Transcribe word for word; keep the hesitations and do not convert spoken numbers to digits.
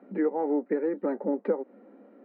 Durant vos périples, un conteur